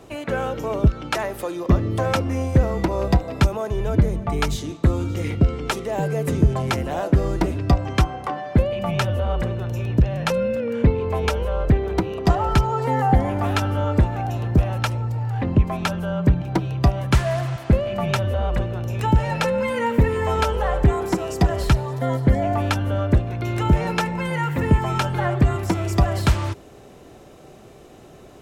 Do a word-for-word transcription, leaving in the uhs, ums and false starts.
Die for you, under me, oh, my money no dead, day she go there. Today I get you, the end I go there. If you love, we could give back. If you love, we could give back. Oh yeah. If you love, we could give back. Give me your love, we could give back. If you love, we could give back. Go and make me that feel like I'm so special. If you love, we could give back. Go and make me that feel like I'm so special.